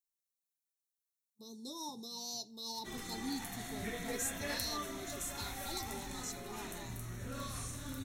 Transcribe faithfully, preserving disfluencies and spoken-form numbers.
Ma no, ma è, ma è apocalittico, è estremo, ci sta. Quella colonna sonora.